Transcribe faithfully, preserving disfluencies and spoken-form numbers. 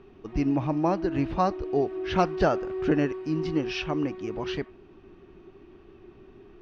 তিন মোহাম্মদ, রিফাত ও সাজ্জাদ ট্রেনের ইঞ্জিনের সামনে গিয়ে বসে।